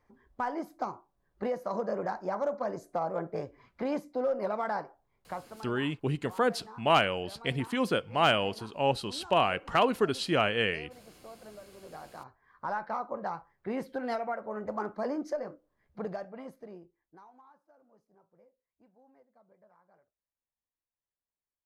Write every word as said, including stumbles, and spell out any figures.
ఫలిస్తాం. ప్రియ సహోదరుడా, ఎవరు ఫలిస్తారు అంటే క్రీస్తులో నిలబడాలి. Three, well, he confronts Miles, and he feels that Miles is also a spy, probably for the C I A. అలా కాకుండా క్రీస్తులు నిలబడకుండా మనం ఫలించలేం. ఇప్పుడు గర్భిణీ స్త్రీ నవమాసాలు మోసినప్పుడే ఈ భూమి మీదకి ఆ బిడ్డ రాగలడు.